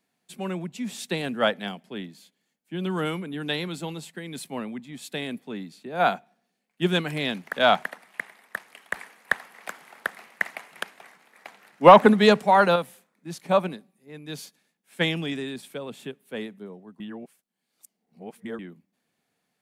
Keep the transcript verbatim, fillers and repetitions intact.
This morning, would you stand right now, please? If you're in the room and your name is on the screen this morning, would you stand, please? Yeah. Give them a hand. Yeah. Welcome to be a part of this covenant in this family that is Fellowship Fayetteville. We're your wolf. Wolf, you.